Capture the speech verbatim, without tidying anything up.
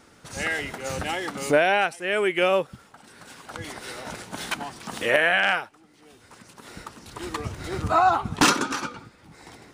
There you go. Now you're moving. Fast. There we go. There you go. Come on. Yeah. Good run. Good run. Ah!